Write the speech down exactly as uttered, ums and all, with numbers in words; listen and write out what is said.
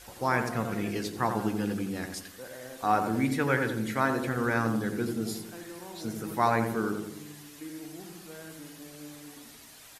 appliance company is probably going to be next. Uh, the retailer has been trying to turn around their business since the filing for